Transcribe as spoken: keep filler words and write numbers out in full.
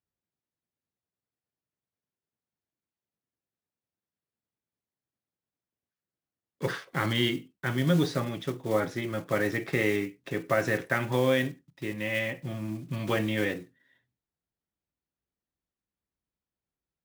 Uf, a mí, a mí me gusta mucho Cubarsí, me parece que, que para ser tan joven tiene un, un buen nivel.